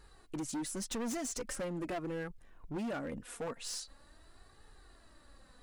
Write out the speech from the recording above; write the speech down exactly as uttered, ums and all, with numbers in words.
"It is useless to resist," exclaimed the governor. "We are in force."